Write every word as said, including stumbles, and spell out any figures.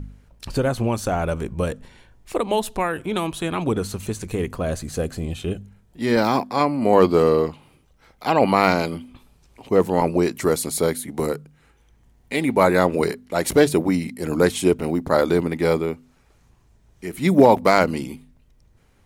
So that's one side of it. But for the most part, you know what I'm saying, I'm with a sophisticated, classy, sexy and shit. Yeah, I'm more the, I don't mind whoever I'm with dressing sexy, but anybody I'm with, like especially we in a relationship and we probably living together, if you walk by me